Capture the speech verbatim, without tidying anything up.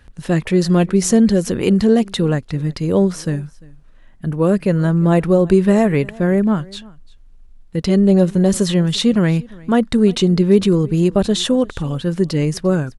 The factories might be centers of intellectual activity also, and work in them might well be varied very much. The tending of the necessary machinery might to each individual be but a short part of the day's work.